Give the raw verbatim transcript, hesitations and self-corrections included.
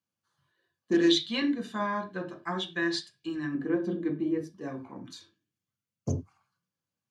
Der is gjin gefaar dat de asbest yn in grutter gebiet delkomt.